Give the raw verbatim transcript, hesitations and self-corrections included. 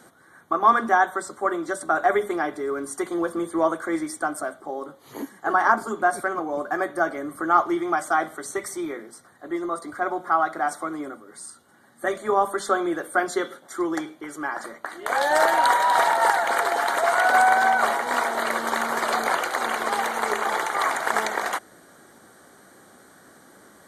My mom and dad for supporting just about everything I do and sticking with me through all the crazy stunts I've pulled. And my absolute best friend in the world, Emmett Duggan, for not leaving my side for six years and being the most incredible pal I could ask for in the universe. Thank you all for showing me that friendship truly is magic. Yeah.